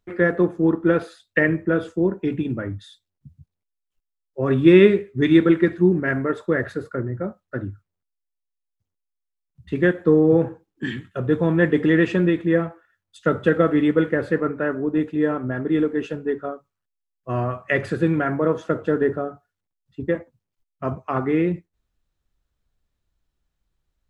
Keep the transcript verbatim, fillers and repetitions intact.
है तो four plus ten plus four eighteen bytes, और ये वेरिएबल के थ्रू मेंबर्स को एक्सेस करने का तरीका। ठीक है, तो अब देखो हमने डिक्लेरेशन देख लिया, स्ट्रक्चर का वेरिएबल कैसे बनता है वो देख लिया, मेमोरी एलोकेशन देखा, एक्सेसिंग मेंबर ऑफ स्ट्रक्चर देखा। ठीक है, अब आगे